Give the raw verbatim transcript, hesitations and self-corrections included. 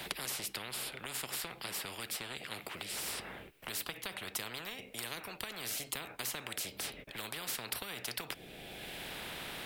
avec insistance, le forçant à se retirer en coulisses. Le spectacle terminé, il raccompagne Zita à sa boutique. L'ambiance entre eux était au